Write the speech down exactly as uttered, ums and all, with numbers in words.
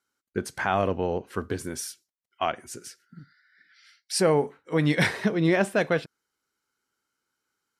that's palatable for business audiences. So when you when you ask that question,